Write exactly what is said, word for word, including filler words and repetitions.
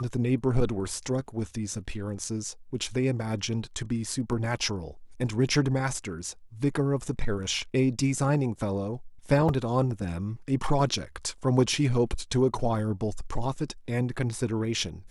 The neighborhood were struck with these appearances, which they imagined to be supernatural, and Richard Masters, vicar of the parish, a designing fellow, founded on them a project from which he hoped to acquire both profit and consideration.